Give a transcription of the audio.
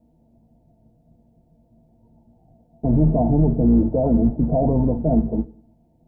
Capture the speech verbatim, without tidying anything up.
When he saw him had been restored, he called over the fence and